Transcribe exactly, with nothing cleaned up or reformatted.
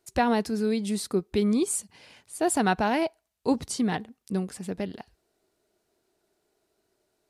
spermatozoïdes jusqu'au pénis, ça, ça m'apparaît optimal. Donc ça s'appelle la